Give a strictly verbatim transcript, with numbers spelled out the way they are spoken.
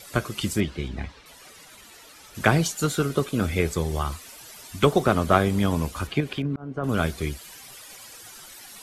全く気づいていない。外出する時の平蔵は、どこかの大名の下級金満侍といって、